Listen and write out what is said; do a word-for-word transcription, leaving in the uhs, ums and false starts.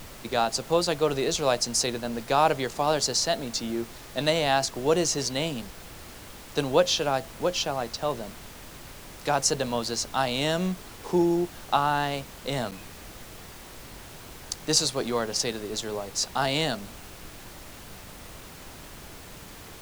God. Suppose I go to the Israelites and say to them, the God of your fathers has sent me to you, and they ask, what is his name? Then what should I, what shall I tell them? God said to Moses, I am who I am. This is what you are to say to the Israelites. I am